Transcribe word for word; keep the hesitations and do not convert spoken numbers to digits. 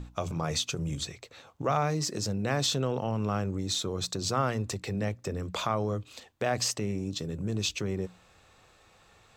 of Maestro Music. Rise is a national online resource designed to connect and empower backstage and administrative